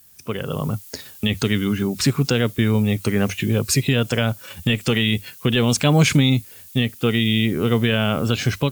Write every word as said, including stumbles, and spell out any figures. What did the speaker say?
sporiadávame. Niektorí využijú psychoterapiu, niektorí navštívia psychiatra, niektorí chodia von s kamošmi, niektorí robia, začnú šport